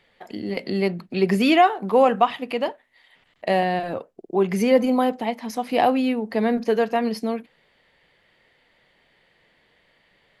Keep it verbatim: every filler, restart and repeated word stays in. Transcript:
ل- ل- لجزيرة جوه البحر كده. آه، والجزيرة دي المية بتاعتها صافية قوي، وكمان بتقدر تعمل سنورك.